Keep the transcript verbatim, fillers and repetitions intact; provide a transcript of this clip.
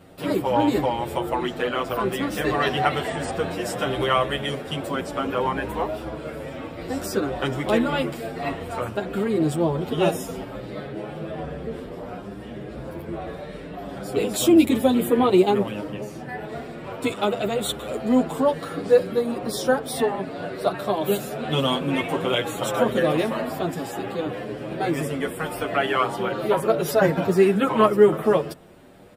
Hey, for, for, for, for retailers around Fantastic. the U K. We already have a few stockists and we are really looking to expand our network. Excellent. And we can, I like oh, that green as well. Look at yes. that. So extremely good value for money. And yes. do, are, are those real croc, the, the, the straps, or is that calf? Yes. No, no, no crocodiles. It's crocodile, yeah? yeah? Fantastic, yeah. Amazing. Using a French supplier as well. Yeah, I was about to say, because it looked like real croc.